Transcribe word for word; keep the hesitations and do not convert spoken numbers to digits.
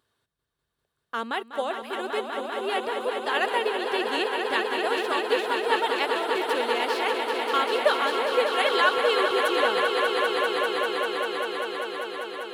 আমার কর ফেরতের প্রক্রিয়াটা খুব তাড়াতাড়ি মিটে গিয়ে টাকাটাও সঙ্গে সঙ্গে আমার অ্যাকাউন্টে চলে আসায় আমি তো আনন্দে প্রায় লাফিয়ে উঠেছিলাম।